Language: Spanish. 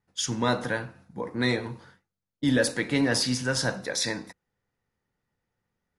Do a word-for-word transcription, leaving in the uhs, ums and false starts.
Sumatra, Borneo y las pequeñas islas adyacentes.